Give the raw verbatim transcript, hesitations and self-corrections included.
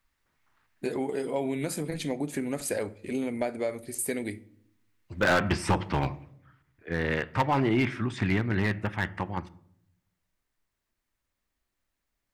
او النصر ما كانش موجود في المنافسه قوي الا لما بعد بقى ما كريستيانو جه. بقى بالظبط اه. آه، طبعا ايه الفلوس الياما اللي هي اتدفعت طبعا